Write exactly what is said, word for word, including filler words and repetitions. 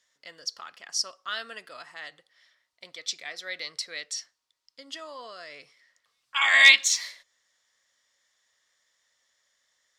in this podcast. So I'm going to go ahead and get you guys right into it. Enjoy! Alright!